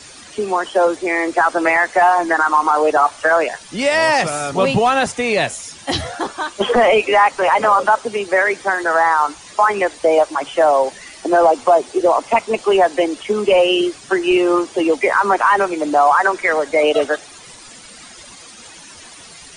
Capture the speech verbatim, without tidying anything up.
two more shows here in South America, and then I'm on my way to Australia. Yes! Awesome. Well, buenos dias. Exactly. I know I'm about to be very turned around. Flying the day of my show, and they're like, but you know, technically have been two days for you, so you'll get. I'm like, I don't even know. I don't care what day it is.